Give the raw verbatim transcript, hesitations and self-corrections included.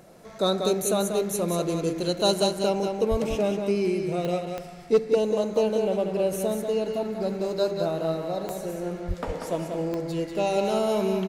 कांतिं शांतिं समाधिं वितरता जगतामुत्तमं शांति धारा इत्यन्मन्त्रेण नवग्रह शांति अर्थं गन्धोदक धारा वर्षं संपूज्य कानां